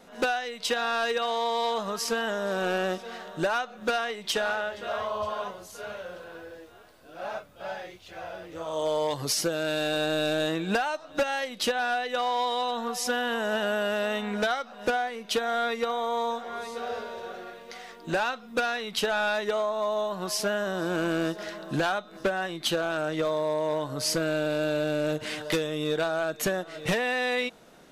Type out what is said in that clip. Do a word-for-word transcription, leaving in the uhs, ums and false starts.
لبیک یا حسین لبیک یا حسین لبیک یا حسین لبیک یا حسین لبیک یا لبیک یا حسین لبیک یا حسین غیرت هی